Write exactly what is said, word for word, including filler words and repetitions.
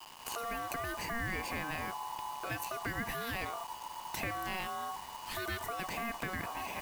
ที่วิ่งก็มีค่าเฉยแล้วและที่แปลว่าพี่ทำงานให้ได้คุณภาพตลอดนะคะ